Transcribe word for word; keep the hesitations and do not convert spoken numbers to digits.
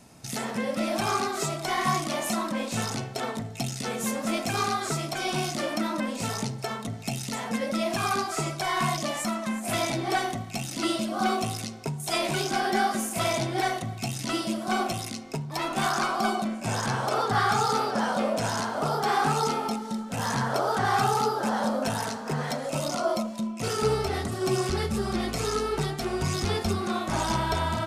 Ça me dérange, c'est agaçant, mais j'entends des sons étranges, c'est étonnant, oui j'entends. Ça me dérange, c'est agaçant, c'est le bureau. C'est rigolo, c'est le bureau. On va en haut, va-haut, va-haut, va-haut, va-haut, va-haut, va-haut, va-haut, va-haut, va-haut. Tourne, tourne, tourne, tourne, tourne, tourne en bas.